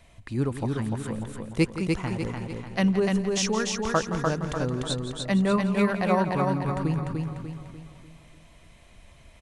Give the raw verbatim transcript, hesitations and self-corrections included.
Beautiful, beautiful hind thickly padded, and with, and with short, short part-webbed toes, and no hair at all growing between.